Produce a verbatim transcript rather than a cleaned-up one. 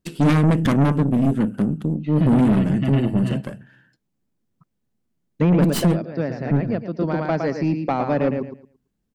किया है, मैं कर्मा पे बिलीव रखता हूँ, तो वो होने वाला है, तो वो हो जाता है। नहीं मतलब अब तो ऐसा है ना कि अब तो तुम्हारे पास ऐसी पावर है